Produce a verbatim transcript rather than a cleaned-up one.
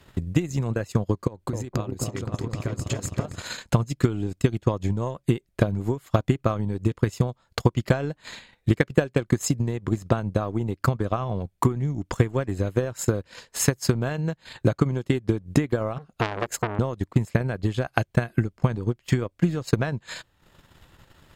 des inondations records causées par le cyclone tropical Jasper, tandis que le territoire du Nord est à nouveau frappé par une dépression tropicale. Les capitales telles que Sydney, Brisbane, Darwin et Canberra ont connu ou prévoient des averses cette semaine. La communauté de Degarra, à l'extrême nord du Queensland, a déjà atteint le point de rupture plusieurs semaines